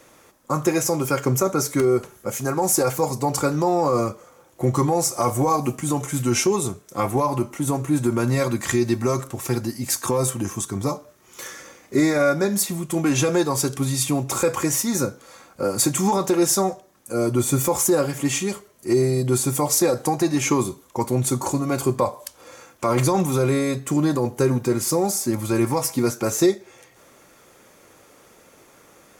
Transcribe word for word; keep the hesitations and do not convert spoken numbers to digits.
intéressant de faire comme ça parce que bah, finalement c'est à force d'entraînement euh, qu'on commence à voir de plus en plus de choses, à voir de plus en plus de manières de créer des blocs pour faire des X-cross ou des choses comme ça. Et euh, même si vous tombez jamais dans cette position très précise, euh, c'est toujours intéressant euh, de se forcer à réfléchir et de se forcer à tenter des choses quand on ne se chronomètre pas. Par exemple, vous allez tourner dans tel ou tel sens et vous allez voir ce qui va se passer.